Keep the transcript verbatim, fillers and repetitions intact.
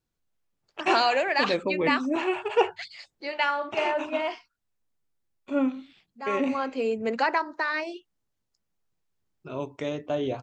Ờ đúng rồi đó, Dương Đông. Dương Đông, ok ok. Đông okay. Thì mình có Đông Tây. Ok, Tây à?